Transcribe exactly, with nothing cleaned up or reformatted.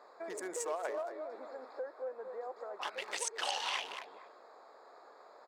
He's inside. He's been circling the jail for like... I'm in the sky.